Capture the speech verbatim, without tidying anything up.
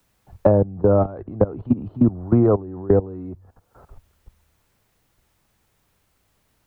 And, uh, you know, he, he really, really